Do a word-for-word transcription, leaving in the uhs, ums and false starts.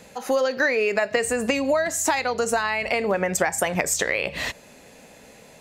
will agree that this is the worst title design in women's wrestling history.